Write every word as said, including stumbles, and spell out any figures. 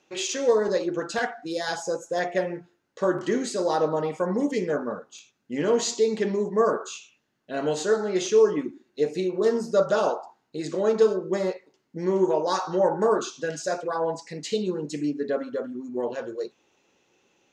make sure that you protect the assets that can produce a lot of money from moving their merch. You know Sting can move merch. And I will certainly assure you, if he wins the belt, he's going to win, move a lot more merch than Seth Rollins continuing to be the W W E World Heavyweight